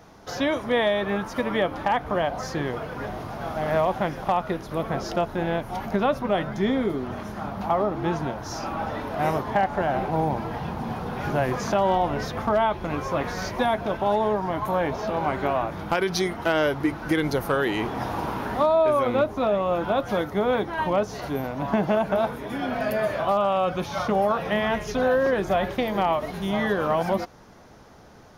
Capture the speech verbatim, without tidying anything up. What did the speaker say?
Suit made, and it's going to be a pack rat suit. I have all kinds of pockets with all kinds of stuff in it, because that's what I do. I run a business, and I'm a pack rat at home, because I sell all this crap, and it's like stacked up all over my place. Oh my god! How did you uh, be, get into furry? Oh, um... that's a that's a good question. uh, the short answer is I came out here almost.